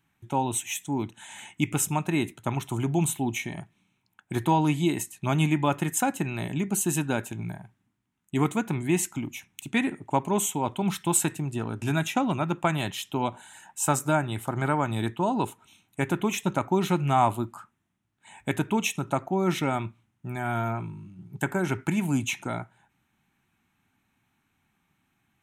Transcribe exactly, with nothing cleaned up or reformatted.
ритуалы существуют, и посмотреть, потому что в любом случае ритуалы есть, но они либо отрицательные, либо созидательные. И вот в этом весь ключ. Теперь к вопросу о том, что с этим делать. Для начала надо понять, что создание и формирование ритуалов – это точно такой же навык, это точно такое же, э, такая же привычка,